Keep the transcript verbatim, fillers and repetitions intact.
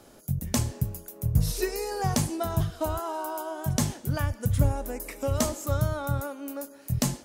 She left my heart like the tropical sun.